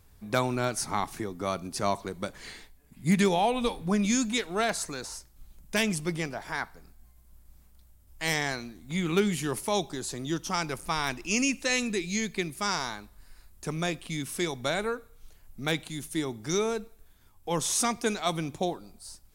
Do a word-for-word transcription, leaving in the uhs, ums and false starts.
donuts. I feel God and chocolate. But you do all of the, when you get restless, things begin to happen. And you lose your focus and you're trying to find anything that you can find to make you feel better, make you feel good, or something of importance.